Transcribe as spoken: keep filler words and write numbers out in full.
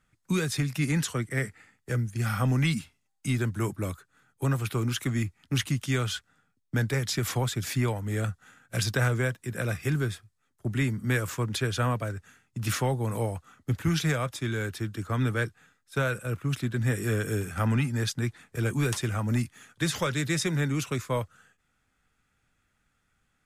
udadtil give indtryk af, jamen, vi har harmoni i den blå blok. Underforstået, nu skal vi, nu skal I give os mandat til at fortsætte fire år mere. Altså, der har været et allerhelvedes problem med at få dem til at samarbejde i de foregående år. Men pludselig herop til, til det kommende valg, så er der pludselig den her øh, harmoni næsten, ikke? Eller udadtil harmoni. Det tror jeg, det, det er simpelthen et udtryk for,